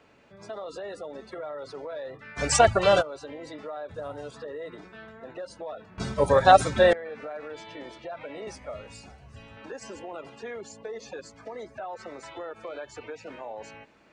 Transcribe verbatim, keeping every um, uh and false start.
San Jose is only two hours away, and Sacramento is an easy drive down Interstate eighty. And guess what? Over half of Bay Area drivers choose Japanese cars. This is one of two spacious twenty thousand square foot exhibition halls